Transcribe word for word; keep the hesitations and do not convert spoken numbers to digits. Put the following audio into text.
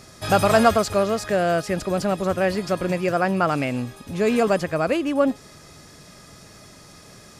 Va, parlem d'altres coses que, si ens comencem a posar tràgics el primer dia de l'any, malament. Jo ahir el vaig acabar bé i diuen